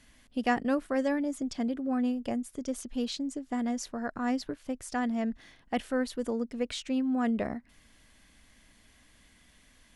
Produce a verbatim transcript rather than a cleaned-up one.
He got no further in his intended warning against the dissipations of Venice, for her eyes were fixed on him, at first with a look of extreme wonder,